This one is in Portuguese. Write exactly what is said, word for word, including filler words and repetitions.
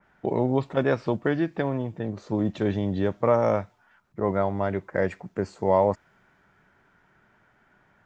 Pô, eu gostaria super de ter um Nintendo Switch hoje em dia pra jogar um Mario Kart com o pessoal.